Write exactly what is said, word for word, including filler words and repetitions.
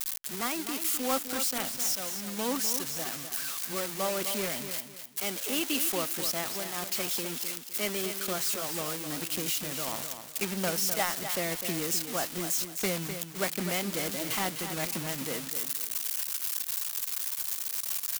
ninety-four percent, so most of them were low adherent, and eighty-four percent were not taking any cholesterol-lowering medication at all, even though statin therapy is what has been recommended and had been recommended.